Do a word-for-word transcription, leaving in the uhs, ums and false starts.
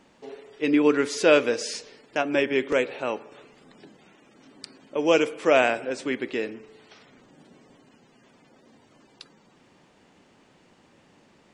in the order of service, that may be a great help. A word of prayer as we begin.